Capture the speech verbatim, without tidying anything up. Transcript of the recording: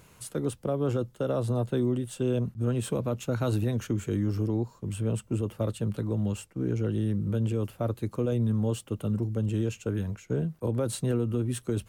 z tego sprawę, że teraz na tej ulicy Bronisława Czecha zwiększył się już ruch w związku z otwarciem tego mostu. Jeżeli będzie otwarty kolejny most, to ten ruch będzie jeszcze większy. Obecnie lodowisko jest